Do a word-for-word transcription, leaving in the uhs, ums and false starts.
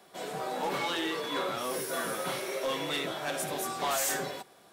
Hopefully, you know, your only pedestal supplier